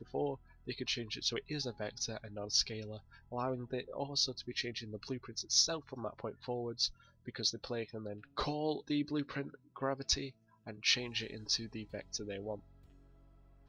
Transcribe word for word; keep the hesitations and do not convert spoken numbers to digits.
before, they could change it so it is a vector and not a scalar, allowing it also to be changing the blueprints itself from that point forwards, because the player can then call the blueprint gravity and change it into the vector they want.